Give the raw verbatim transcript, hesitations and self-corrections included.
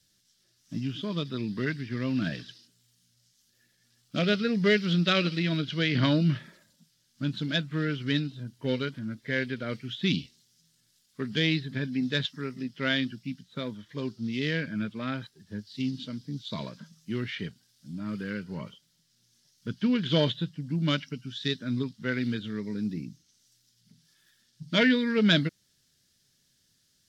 And you saw that little bird with your own eyes. Now, that little bird was undoubtedly on its way home when some adverse wind had caught it and had carried it out to sea. For days it had been desperately trying to keep itself afloat in the air, and at last it had seen something solid, your ship, and now there it was. But too exhausted to do much but to sit and look very miserable indeed. Now you'll remember